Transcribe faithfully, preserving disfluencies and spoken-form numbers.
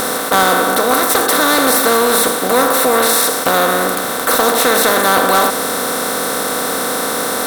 Um, lots of times those workforce um, cultures are not well